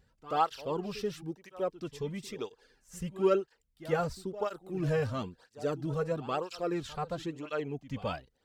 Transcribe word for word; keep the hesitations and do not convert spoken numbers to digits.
তার সর্বশেষ মুক্তিপ্রাপ্ত ছবি ছিল সিক্যুয়াল ক্যা সুপার কুল হ্যায় হাম, যা দুহাজার বারো সালের সাতাশে জুলাই মুক্তি পায়।